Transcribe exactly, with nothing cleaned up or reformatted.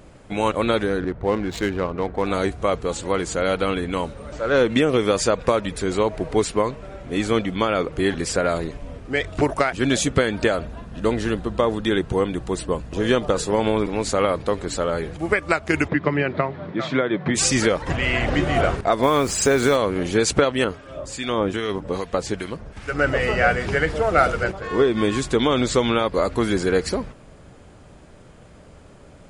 Moi, on a des, des problèmes de ce genre, donc on n'arrive pas à percevoir les salaires dans les normes. Le salaire est bien reversé à part du Trésor pour Postbank, mais ils ont du mal à payer les salariés. Mais pourquoi? Je ne suis pas interne, donc je ne peux pas vous dire les problèmes de Postbank. Je viens percevoir mon, mon salaire en tant que salarié. Vous faites là que depuis combien de temps? Je suis là depuis six heures. Les midi là? Avant seize heures, j'espère bien. Sinon, je vais repasser demain. Demain, mais il y a les élections là, le vingt-sept. Oui, mais justement, nous sommes là à cause des élections.